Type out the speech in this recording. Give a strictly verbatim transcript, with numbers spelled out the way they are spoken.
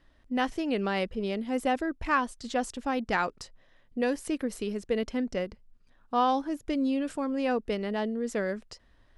Nothing, in my opinion, has ever passed to justify doubt. No secrecy has been attempted. All has been uniformly open and unreserved.